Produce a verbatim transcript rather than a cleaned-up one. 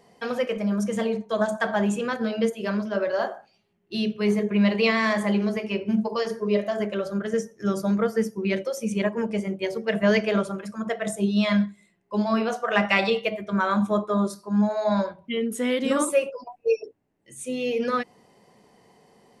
de que teníamos que salir todas tapadísimas, no investigamos la verdad, y pues el primer día salimos de que un poco descubiertas, de que los hombres, los hombros descubiertos, y sí era como que sentía súper feo de que los hombres cómo te perseguían, cómo ibas por la calle y que te tomaban fotos, cómo... ¿En serio? No sé, como que... Sí, no...